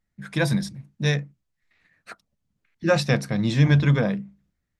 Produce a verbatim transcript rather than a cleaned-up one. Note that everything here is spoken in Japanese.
吹き出すんですね。で、吹き出したやつからにじゅうメートルぐらい